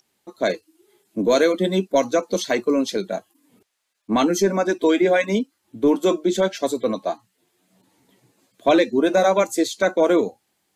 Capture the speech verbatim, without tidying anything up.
হয় গড়ে ওঠেনি পর্যাপ্ত সাইক্লোন শেল্টার, মানুষের মাঝে তৈরি হয়নি দুর্যোগ বিষয়ক সচেতনতা, ফলে ঘুরে দাঁড়াবার চেষ্টা করেও